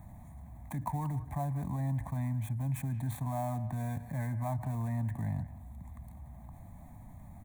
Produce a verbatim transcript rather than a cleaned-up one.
The Court of Private Land Claims eventually disallowed the Arivaca land grant.